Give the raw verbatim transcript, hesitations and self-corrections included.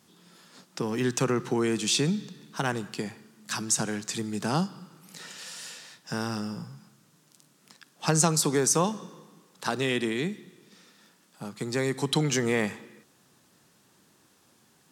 또 일터를 보호해 주신 하나님께 감사를 드립니다. 아, 환상 속에서 다니엘이 굉장히 고통 중에